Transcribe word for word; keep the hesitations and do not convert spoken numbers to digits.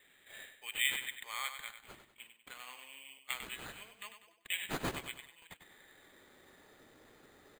rodízio de placa, então às vezes não, não compensa, talvez